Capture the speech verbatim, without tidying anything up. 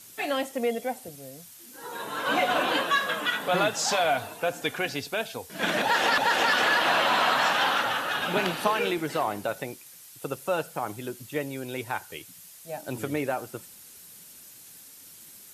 Very nice to be in the dressing room. Well, that's, uh, that's the Chrissy special. When he finally resigned, I think, for the first time, he looked genuinely happy. Yeah. And for me, that was the